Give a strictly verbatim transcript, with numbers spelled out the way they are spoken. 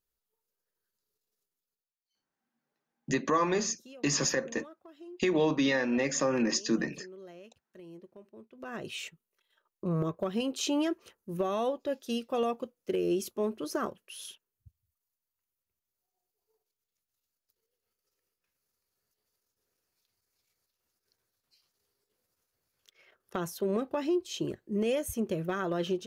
The promise is accepted. He will be an excellent student. No leque, prendo com ponto baixo. Uma correntinha, volto aqui e coloco três pontos altos. Faço uma correntinha. Nesse intervalo, a gente